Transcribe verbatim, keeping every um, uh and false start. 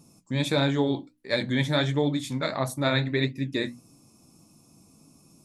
Güneş enerji ol, yani güneş enerjili olduğu için de aslında herhangi bir elektrik gerek